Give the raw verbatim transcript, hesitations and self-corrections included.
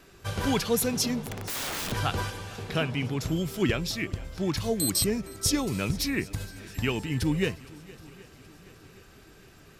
不超三千，看，看病不出阜阳市，不超五千就能治，有病住院。